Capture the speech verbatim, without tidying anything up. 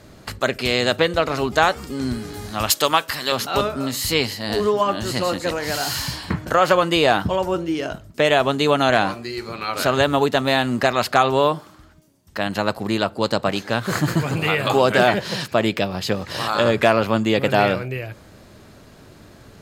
perquè depèn del resultat, a l'estómac allò es pot... Uh, sí, un o altre sí, se'l sí, carregarà. Sí. Rosa, bon dia. Hola, bon dia. Pere, bon dia, bona hora. Bon dia, bona hora. Saludem avui també en Carles Calvo, que ens ha de cobrir la quota perica. Bon dia. Quota perica, va, això. Eh, Carles, bon dia, bon què tal? Bon dia, bon dia.